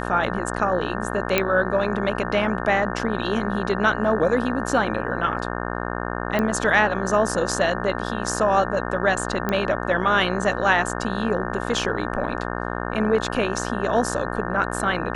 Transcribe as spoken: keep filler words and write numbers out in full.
notified his colleagues that they were going to make a damned bad treaty and he did not know whether he would sign it or not. And Mister Adams also said that he saw that the rest had made up their minds at last to yield the fishery point, in which case he also could not sign the